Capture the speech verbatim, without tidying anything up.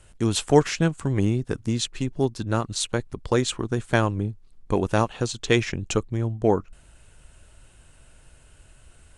It was fortunate for me that these people did not inspect the place where they found me, but without hesitation took me on board.